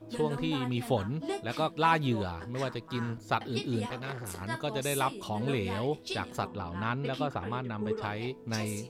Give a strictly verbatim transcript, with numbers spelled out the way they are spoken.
ช่วงที่มีฝนแล้วก็ล่าเหยื่อไม่ว่าจะกินสัตว์อื่นๆเป็นอาหารก็จะได้รับของเหลวจากสัตว์เหล่านั้นแล้วก็สามารถนำไปใช้ใน